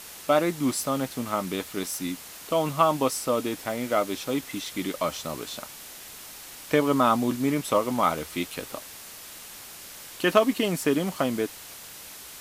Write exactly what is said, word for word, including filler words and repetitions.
برای دوستانتون هم بفرستید تا اونها هم با ساده ترین روش های پیشگیری آشنا بشن. طبق معمول میریم سراغ معرفی کتاب. کتابی که این سری میخوایم به